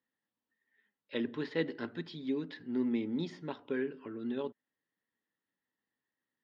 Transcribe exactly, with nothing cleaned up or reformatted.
Elle possède un petit yacht nommé Miss Marple en l'honneur.